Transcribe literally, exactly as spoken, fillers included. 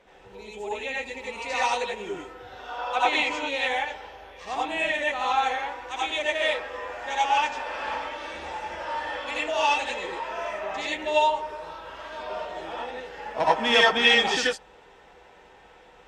के नीचे आग लगी हुई। अभी इशू ये है, हमने ये कहा है, अभी ये देखे आज इनको आग लगी हुई, जिनको अपनी अपनी